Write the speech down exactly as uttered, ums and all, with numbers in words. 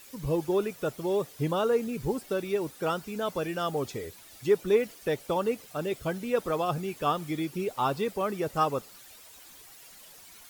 ભૌગોલિક તત્વો હિમાલયની ભૂસ્તરીય ઉત્ક્રાંતિના પરિણામો છે, જે પ્લેટ ટેક્ટોનિક અને ખંડીય પ્રવાહની કામગીરીથી આજે પણ યથાવત